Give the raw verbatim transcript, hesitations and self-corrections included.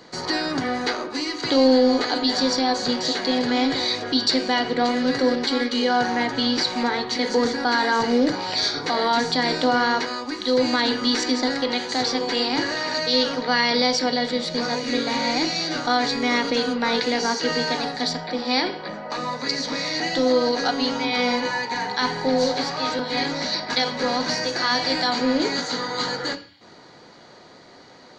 तो अब पीछे से आप देख सकते हैं मैं पीछे बैकग्राउंड में टोन चल रही है और मैं भी इस माइक से बोल पा रहा हूँ। और चाहे तो आप जो माइक भी इसके साथ कनेक्ट कर सकते हैं, एक वायरलेस वाला जो इसके साथ मिला है, और इसमें आप एक माइक लगा के भी कनेक्ट कर सकते हैं। तो अभी मैं आपको इसकी जो है डब बॉक्स दिखा देता हूँ।